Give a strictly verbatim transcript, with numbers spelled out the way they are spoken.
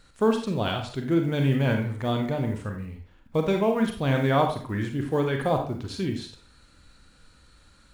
First and last, a good many men have gone gunning for me, but they've always planned the obsequies before they caught the deceased.